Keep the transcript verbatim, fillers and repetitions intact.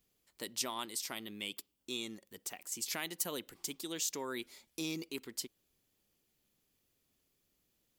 that John is trying to make in the text. He's trying to tell a particular story in a particular